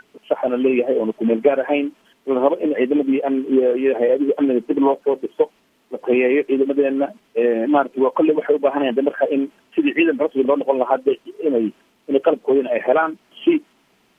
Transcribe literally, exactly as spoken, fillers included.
saxana leeyahay oona kumeel gaar ahayn la rabo in ciidamadii iyo hay-adihii amniga dib loo soo dhiso la tayeeyo ciidamadeena maaragtay waa kolley waxay u baahanayaan de marka in sidii ciidan rasmi loo noqon lahaa de inay inay qalabkoodina ay helaan si